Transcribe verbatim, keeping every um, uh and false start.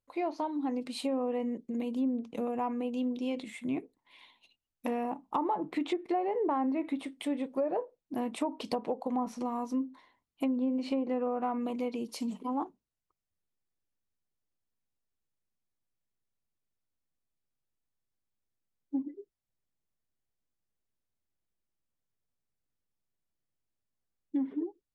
okuyorsam hani bir şey öğrenmeliyim, öğrenmeliyim diye düşünüyorum. Ee, ama küçüklerin bence küçük çocukların e, çok kitap okuması lazım. Hem yeni şeyler öğrenmeleri için falan. Hı hı. Hı hı.